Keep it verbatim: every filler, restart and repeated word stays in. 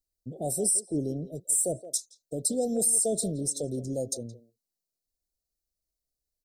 of his schooling except that he almost certainly studied Latin.